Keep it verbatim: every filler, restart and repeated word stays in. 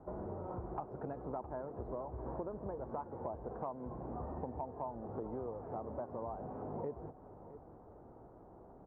us to connect with our parents as well. For them to make the sacrifice to come from Hong Kong to Europe to have a better life, it's